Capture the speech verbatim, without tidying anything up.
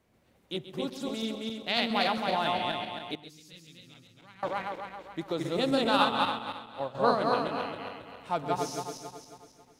It puts me and my client in the same because him and I, or her and I, have this